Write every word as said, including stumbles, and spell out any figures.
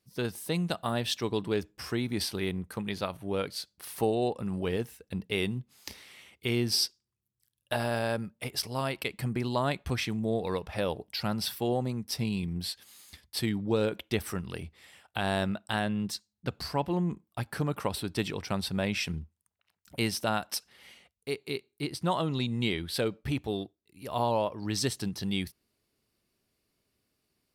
the thing that I've struggled with previously in companies I've worked for and with and in is um, it's like it can be like pushing water uphill, transforming teams to work differently. Um, and the problem I come across with digital transformation is that it, it it's not only new, so people are resistant to new